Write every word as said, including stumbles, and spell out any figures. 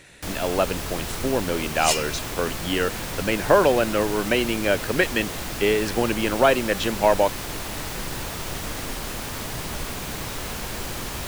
eleven point four million dollars per year. The main hurdle and the remaining uh, commitment is going to be in writing that Jim Harbaugh